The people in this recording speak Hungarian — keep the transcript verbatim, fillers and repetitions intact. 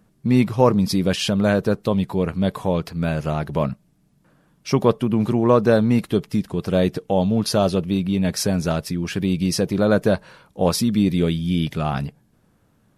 Még harminc éves sem lehetett, amikor meghalt mellrákban. Sokat tudunk róla, de még több titkot rejt a múlt század végének szenzációs régészeti lelete, a szibériai jéglány.